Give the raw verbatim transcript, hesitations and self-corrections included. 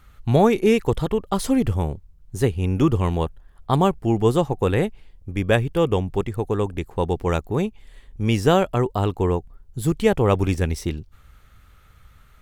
মই এই কথাটোত আচৰিত হওঁ যে হিন্দু ধৰ্মত আমাৰ পূৰ্বজসকলে বিবাহিত দম্পতীসকলক দেখুৱাব পৰাকৈ মিজাৰ আৰু আলক'ৰক যুটীয়া তৰা বুলি জানিছিল।